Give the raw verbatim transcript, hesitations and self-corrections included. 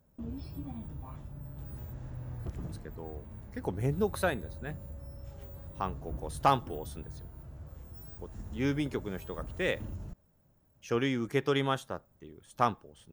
ですけど、結構めんどくさいんですね。ハンコこうスタンプを押すんですよ。こう郵便局の人が来て書類受け取りましたっていうスタンプを押す。